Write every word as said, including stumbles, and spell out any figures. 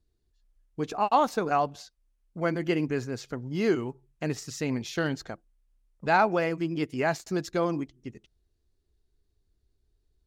which also helps when they're getting business from you and it's the same insurance company. That way we can get the estimates going. We can get it.